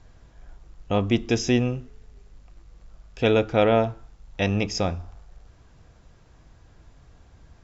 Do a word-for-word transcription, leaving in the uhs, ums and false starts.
Robitussin Calacara and Nixon